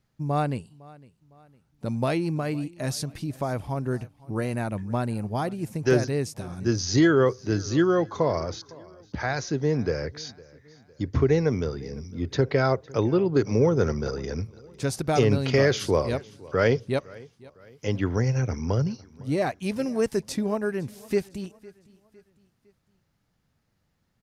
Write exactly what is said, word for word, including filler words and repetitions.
money. The mighty, mighty S and P five hundred ran out of money. And why do you think the, that is, Don? The zero, the zero cost passive index, you put in a million, you took out a little bit more than a million. Just about in a million cash bucks. flow, yep. right? Yep. And you ran out of money? Yeah, even with a two hundred fifty